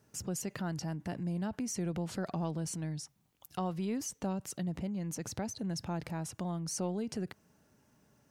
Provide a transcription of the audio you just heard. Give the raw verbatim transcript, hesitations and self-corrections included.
Explicit content that may not be suitable for all listeners. All views, thoughts, and opinions expressed in this podcast belong solely to the